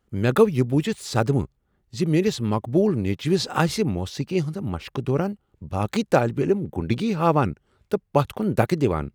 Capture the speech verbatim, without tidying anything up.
مےٚ گوٚو یہ بوٗزتھ صدمہ ز میٛٲنس مقبول نیٚچوس آسہ موسیقی ہنٛز مشق دوران باقٕے طٲلبہ علم غنڈگی ہاوان تہٕ پتھ کُن دکہٕ دِوان۔